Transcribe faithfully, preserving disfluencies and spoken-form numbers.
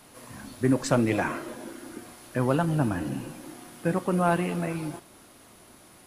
Binuksan nila. Eh walang laman. Pero kunwari may